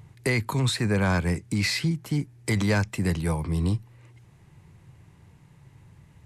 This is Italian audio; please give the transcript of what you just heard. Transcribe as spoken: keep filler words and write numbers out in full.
è considerare i siti e gli atti degli uomini